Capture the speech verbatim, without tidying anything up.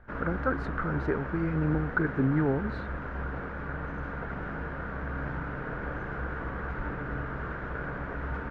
but I don't suppose it will be any more good than yours.